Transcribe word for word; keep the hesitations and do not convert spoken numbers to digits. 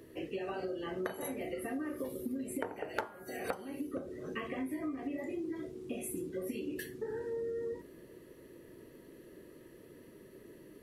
El clavado en la montaña de San Marcos, muy cerca de la frontera con México, alcanzar una vida digna es imposible.